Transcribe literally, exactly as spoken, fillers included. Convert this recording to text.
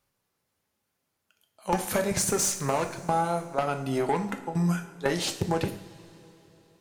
Auffälligstes Merkmal waren die rundum leicht modifizierten